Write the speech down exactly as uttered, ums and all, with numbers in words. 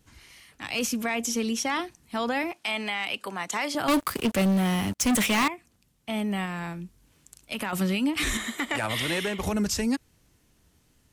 Nou, A C Bright is Elisa, helder. En uh, ik kom uit Huizen ook. Ik ben uh, twintig jaar. En uh, ik hou van zingen. Ja, want wanneer ben je begonnen met zingen?